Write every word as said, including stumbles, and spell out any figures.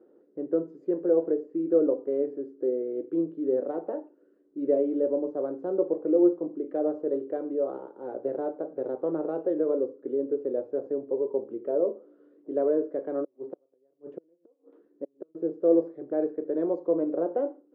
Entonces siempre he ofrecido lo que es este Pinky de rata, y de ahí le vamos avanzando, porque luego es complicado hacer el cambio a, a de rata, de ratón a rata, y luego a los clientes se les hace un poco complicado, y la verdad es que acá no nos gusta batallar mucho en eso. Entonces todos los ejemplares que tenemos comen rata,